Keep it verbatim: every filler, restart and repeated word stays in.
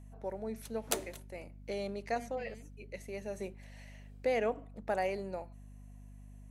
por muy flojo que esté. En mi caso es, Ujú. sí es así, pero para él no.